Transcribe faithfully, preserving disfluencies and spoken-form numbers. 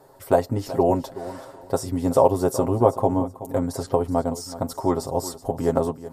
vielleicht nicht lohnt, dass ich mich ins Auto setze und rüberkomme, ähm, ist das, glaube ich, mal ganz, ganz cool, das auszuprobieren. Also